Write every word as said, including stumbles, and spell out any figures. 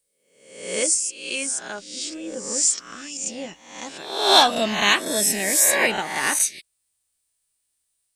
This is officially the worst idea ever. Welcome back, listeners. Sorry about that.